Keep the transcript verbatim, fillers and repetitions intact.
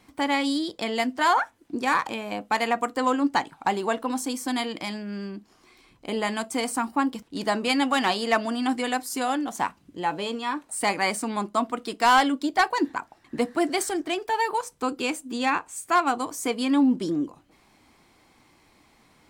estar ahí en la entrada, ya, eh, para el aporte voluntario, al igual como se hizo en el... En, en la noche de San Juan, que, y también, bueno, ahí la Muni nos dio la opción, o sea, la venia se agradece un montón porque cada luquita cuenta. Después de eso, el treinta de agosto, que es día sábado, se viene un bingo.